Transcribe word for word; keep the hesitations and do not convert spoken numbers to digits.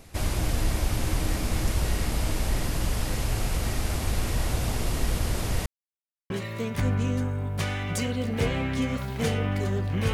Think of you, did it make you think of me?